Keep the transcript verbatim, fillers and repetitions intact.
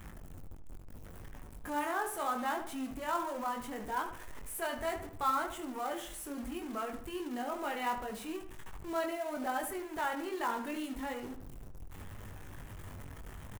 ઘણા સોદા જીત્યા હોવા છતાં સતત પાંચ વર્ષ સુધી બઢતી ન મળ્યા પછી મને ઉદાસીનતાની લાગણી થઈ.